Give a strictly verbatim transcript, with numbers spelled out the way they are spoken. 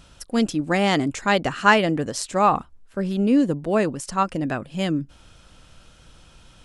Squinty ran and tried to hide under the straw, for he knew the boy was talking about him.